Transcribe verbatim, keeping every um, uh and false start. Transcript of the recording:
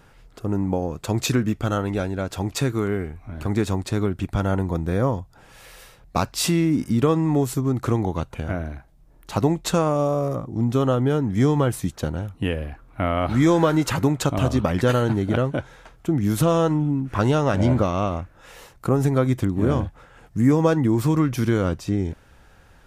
저는 뭐 정치를 비판하는 게 아니라 정책을 네. 경제 정책을 비판하는 건데요. 마치 이런 모습은 그런 것 같아요. 네. 자동차 운전하면 위험할 수 있잖아요. 예. 어. 위험하니 자동차 타지 어. 말자라는 얘기랑 좀 유사한 방향 아닌가 네. 그런 생각이 들고요. 네. 위험한 요소를 줄여야지